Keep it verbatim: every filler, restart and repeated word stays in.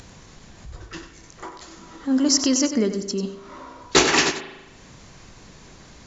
английский язык для детей